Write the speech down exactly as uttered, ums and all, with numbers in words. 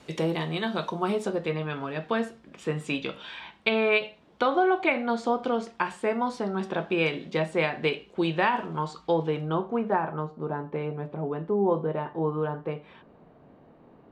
Ustedes dirán, Nina, ¿cómo es eso que tiene memoria? Pues sencillo. Eh, todo lo que nosotros hacemos en nuestra piel, ya sea de cuidarnos o de no cuidarnos durante nuestra juventud o, dura, o durante